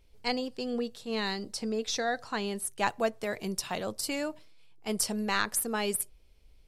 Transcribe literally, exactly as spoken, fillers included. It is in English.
anything we can to make sure our clients get what they're entitled to and to maximize